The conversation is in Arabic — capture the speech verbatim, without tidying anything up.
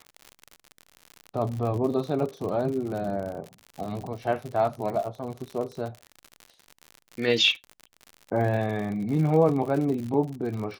طب برضه أسألك سؤال، آه، أنا ممكن مش عارف أنت عارفه ولا لأ، بس هو المفروض سؤال سهل. ماشي. آه، مين هو المغني البوب المشهور